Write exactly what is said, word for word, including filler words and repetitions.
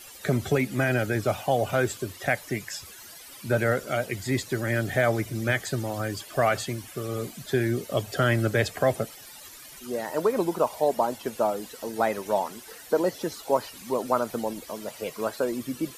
complete manner. There's a whole host of tactics that are, uh, exist around how we can maximise pricing for to obtain the best profit. Yeah, and we're going to look at a whole bunch of those later on, but let's just squash one of them on, on the head. Like, so if you did